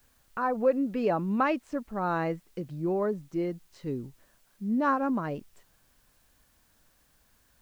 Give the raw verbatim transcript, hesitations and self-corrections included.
I wouldn't be a mite surprised if yours did too. Not a mite.